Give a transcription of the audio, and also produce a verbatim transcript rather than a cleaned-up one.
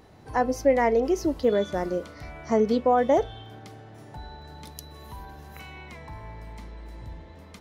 अब इसमें डालेंगे सूखे मसाले, हल्दी पाउडर,